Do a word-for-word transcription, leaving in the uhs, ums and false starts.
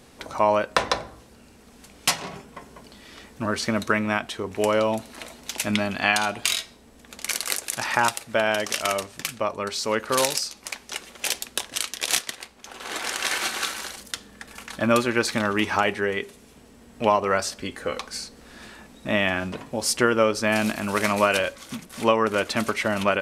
to call it. And we're just going to bring that to a boil and then add a half bag of Butler soy curls. And those are just going to rehydrate while the recipe cooks. And we'll stir those in, and we're going to let it lower the temperature and let it